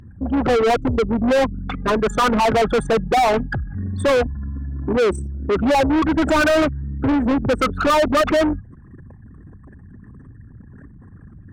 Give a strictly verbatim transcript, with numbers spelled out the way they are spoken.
Thank you for watching the video, and the sun has also set down. So yes, if you are new to the channel, please hit the subscribe button